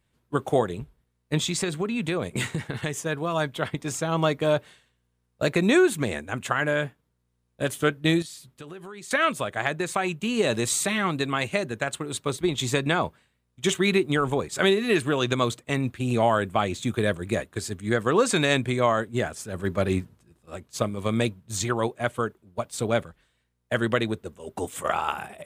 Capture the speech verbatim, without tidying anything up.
recording, and she says, "What are you doing?" I said, "Well, I'm trying to sound like a like a newsman. I'm trying to. That's what news delivery sounds like. I had this idea, this sound in my head that that's what it was supposed to be." And she said, "No, you just read it in your voice." I mean, it is really the most N P R advice you could ever get, because if you ever listen to N P R, yes, everybody, like some of them make zero effort whatsoever. Everybody with the vocal fry